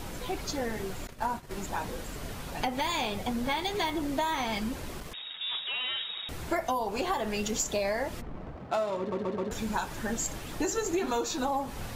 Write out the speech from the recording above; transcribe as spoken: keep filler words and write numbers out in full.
Pictures. Oh, it was fabulous. And then, and then, and then, and then. For, oh, we had a major scare. Oh, do, do, do, do we have first? This was the emotional